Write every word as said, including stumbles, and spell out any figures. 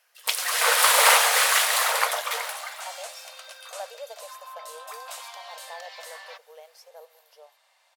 A més, la vida d'aquesta família està marcada per la turbulència del Monzó.